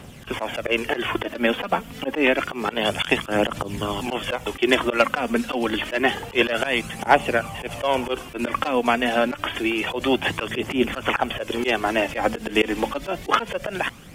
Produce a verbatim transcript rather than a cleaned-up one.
تسعة وسبعين ألف وثلاثمائة وسبعة. هذا رقم معناها الحقيقة رقم مفزع. وكي ناخذ الأرقام من أول السنة إلى غاية عشرة سبتمبر نلقاو معناها نقص في حدود ستة وثلاثين فاصلة خمسة بالمئة معناها في عدد الليالي المقضاة، وخاصة